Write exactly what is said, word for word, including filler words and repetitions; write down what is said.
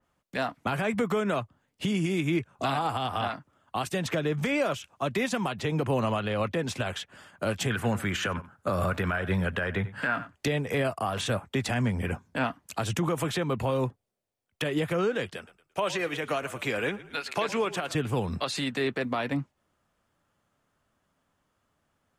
Ja. Man kan ikke begynde at hi, hi, hi, og ha, ha, ha. Ja. Altså, den skal leveres, og det, som man tænker på, når man laver den slags uh, telefonfis som uh, demiting og dating, ja. Den er altså, det er timingen i det. Ja. Altså, du kan for eksempel prøve, da, jeg kan ødelægge den. Prøv at se, hvis jeg gør det forkert, ikke? Prøv at tage telefonen. Og sige, det er bedmiting.